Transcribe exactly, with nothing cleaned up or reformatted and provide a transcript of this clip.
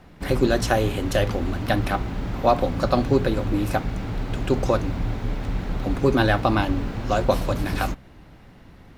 ให้คุณรัชชัยเห็นใจผมเหมือนกันครับเพราะว่าผมก็ต้องพูดประโยคนี้กับทุกๆคนผมพูดมาแล้วประมาณร้อยกว่าคนนะครับ